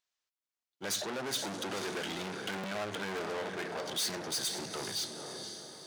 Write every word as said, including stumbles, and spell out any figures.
La Escuela de Escultura de Berlín reunió alrededor de cuatrocientos escultores.